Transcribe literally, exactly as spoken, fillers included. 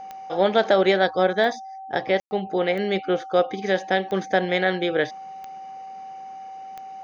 Segons la teoria de cordes, aquests components microscòpics estan constantment en vibració.